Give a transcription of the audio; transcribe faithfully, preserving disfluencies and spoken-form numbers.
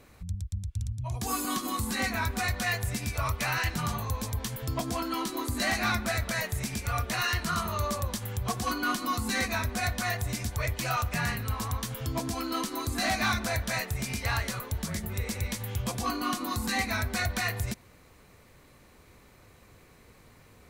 Opono musega pepeti organo. Opono musega pepeti organo. Opono musega pepeti kweki organo. Opono musega pepeti yayo kweki. Opono musega pepeti.